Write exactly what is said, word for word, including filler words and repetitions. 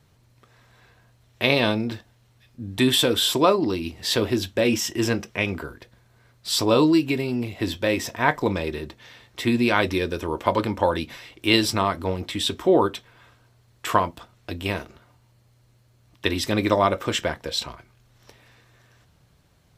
and do so slowly so his base isn't angered. Slowly getting his base acclimated to the idea that the Republican Party is not going to support Trump again, that he's going to get a lot of pushback this time.